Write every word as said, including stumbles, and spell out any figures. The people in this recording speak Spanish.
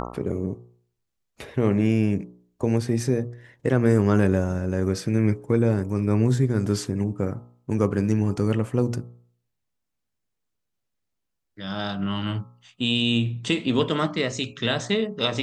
pero, pero ni, ¿cómo se dice? Era medio mala la, la educación de mi escuela en cuanto a música, entonces nunca, nunca aprendimos a tocar la flauta. Ya, no, no. Y, che, ¿y vos tomaste así clases? Así